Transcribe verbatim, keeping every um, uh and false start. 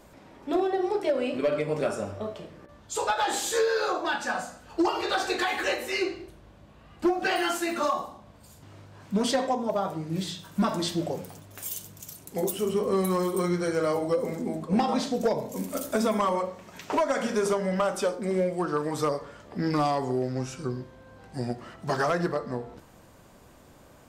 Non, on est monté, oui. Nous allons contrat ça. Ok. Son bagage sûr, Mathias. Ou on peut acheter un crédit pour me payer dans cinq ans. Mon cher, comme on va venir riche, ma riche pour comme. Ma riche pour comme. Ça m'a. Pourquoi pas quitter ça, mon Mathias, mon projet comme ça, mon cher. On va pas non.